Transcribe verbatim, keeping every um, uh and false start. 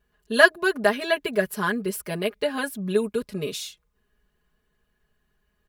لَگ بَگ دَہہِ لَٹہِ گژھان ڈسکَنیکٹ حظ بلیوٗٹُتھ نِش۔